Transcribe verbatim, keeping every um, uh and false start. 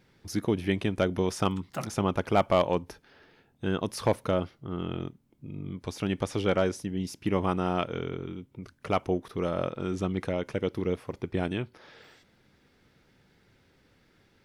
muzyką, dźwiękiem, tak, bo sam, tak. sama ta klapa od, od schowka po stronie pasażera jest niby inspirowana klapą, która zamyka klawiaturę w fortepianie.